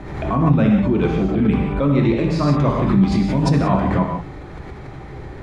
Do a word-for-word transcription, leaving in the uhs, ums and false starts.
Aanlyn kode volg Dominique. Kan jy die uitsaai klagte kommissie van Suid-Afrika